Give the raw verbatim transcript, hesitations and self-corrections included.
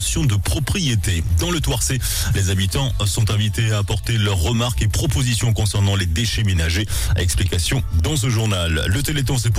de propriété. Dans le Touarçais, les habitants sont invités à apporter leurs remarques et propositions concernant les déchets ménagers. Explication dans ce journal. Le Téléthon, c'est pour